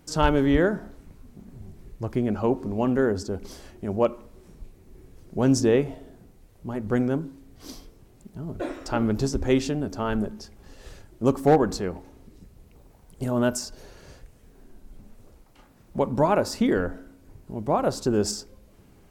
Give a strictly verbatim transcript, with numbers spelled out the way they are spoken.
This time of year, looking in hope and wonder as to, you know, what Wednesday might bring them. You know, a time of anticipation, a time that we look forward to. You know, and that's what brought us here. What brought us to this